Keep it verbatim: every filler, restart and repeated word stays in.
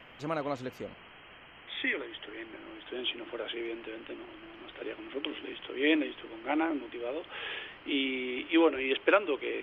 semana con la selección. Sí, yo lo he visto bien, lo he visto bien. Si no fuera así, evidentemente no, no, no estaría con nosotros. Lo he visto bien, lo he visto con ganas, motivado y, y bueno, y esperando que